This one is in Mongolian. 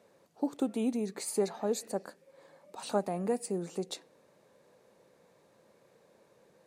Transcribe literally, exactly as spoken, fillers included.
Хүүхдүүд ир иргэсээр хоёр цаг болоход ангиа цэвэрлэж